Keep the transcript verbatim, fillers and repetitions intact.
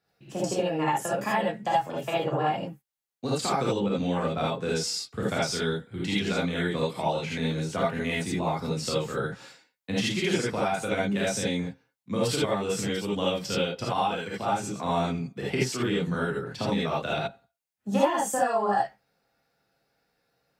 continuing that. So it kind of definitely faded away. Let's talk a little bit more about this professor who teaches at Maryville College. Her name is Doctor Nancy Laughlin-Sopher. And she teaches a class that I'm guessing most of our listeners would love to, to audit. The class is on the history of murder. Tell me about that. Yeah, so uh,